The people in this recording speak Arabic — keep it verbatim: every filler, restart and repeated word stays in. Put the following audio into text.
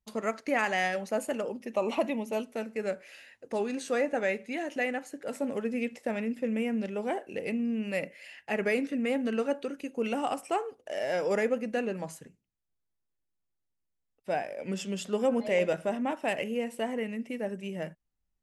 اتفرجتي على مسلسل، لو قمتي طلعتي مسلسل كده طويل شوية تبعتيه، هتلاقي نفسك اصلا اوريدي جبتي ثمانين في المية من اللغة، لان أربعين في المية من اللغة التركي كلها اصلا آه، قريبة جدا للمصري. فمش مش لغة متعبة، ايوه. فاهمة؟ فهي سهل ان انتي تاخديها.